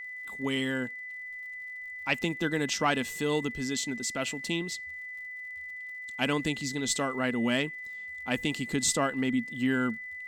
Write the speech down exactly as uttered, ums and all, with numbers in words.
where I think they're going to try to fill the position at the special teams. I don't think he's going to start right away. I think he could start maybe year